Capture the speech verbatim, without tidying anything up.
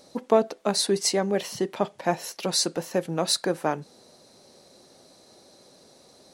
Gwybod os wyt ti am werthu popeth dros y bythefnos gyfan.